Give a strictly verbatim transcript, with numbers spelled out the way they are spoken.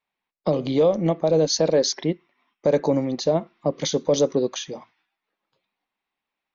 El guió no para de ser reescrit per economitzar el pressupost de producció.